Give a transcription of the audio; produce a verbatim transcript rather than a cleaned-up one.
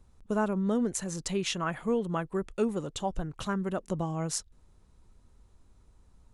Without a moment's hesitation, I hurled my grip over the top and clambered up the bars.